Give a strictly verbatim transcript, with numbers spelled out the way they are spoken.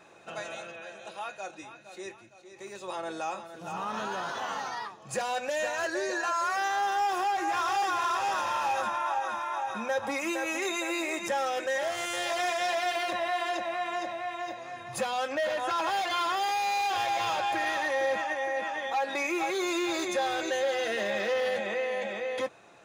इंतहा कर दी शेर की, कहिए सुभान अल्लाह सुभान अल्लाह। जाने अल्लाह या नबी जाने जाने ज़हरा या फिर अली जाने